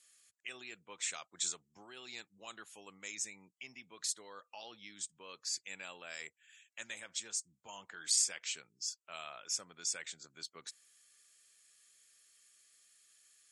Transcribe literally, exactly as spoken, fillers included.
Iliad Bookshop, which is a brilliant, wonderful, amazing indie bookstore, all used books in L A. And they have just bonkers sections. Uh, some of the sections of this book.